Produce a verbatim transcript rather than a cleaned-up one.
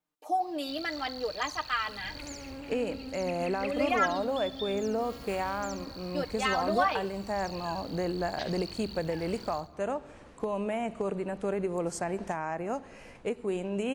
พรุ่งนี้มันวันหยุดราชการนะ e eh, l'altro ruolo è quello che, ha, mh, che svolge all'interno del, dell'equipe dell'elicottero come coordinatore di volo sanitario e quindi